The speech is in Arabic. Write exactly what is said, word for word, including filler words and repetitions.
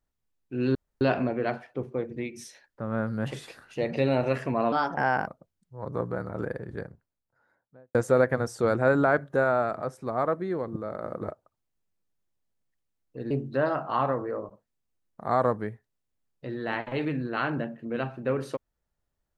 لا، ما بيلعبش في توب فايف ليجز. تمام ماشي. شك... شكلنا نرخم على بعض. آه. الموضوع باين عليه جامد. ماشي. أسألك أنا السؤال، هل اللاعب ده أصل عربي ولا لأ؟ اللعيب ده عربي اه. عربي. اللعيب اللي عندك بيلعب في الدوري السعودي.